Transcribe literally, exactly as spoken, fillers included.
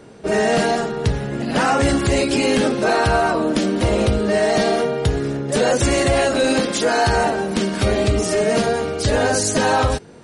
And I've been thinking about a name there. Does it ever drive you crazy? Just how